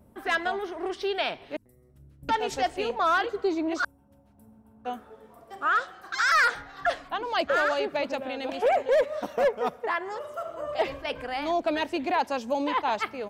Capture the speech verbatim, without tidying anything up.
Înseamnă rușine. Niște filmări. Tu te jignești. A? A! Dar nu mai căuăi pe aici prin emisiune. Dar nu că e secret. Nu, că mi-ar fi grea, ți-aș vomita, știu.